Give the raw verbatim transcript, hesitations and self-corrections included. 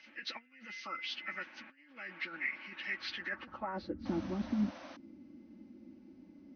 It's only the first of a three-leg journey he takes to get to class at Southwestern.